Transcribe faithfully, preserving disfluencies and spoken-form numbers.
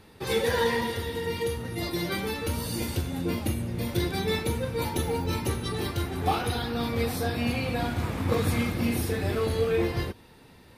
Parlano a messalina, così disse l'eroe.